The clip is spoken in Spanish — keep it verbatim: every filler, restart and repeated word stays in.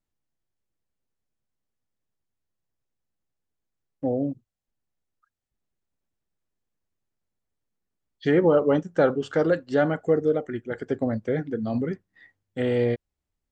Oh, sí, voy a, voy a intentar buscarla. Ya me acuerdo de la película que te comenté, del nombre.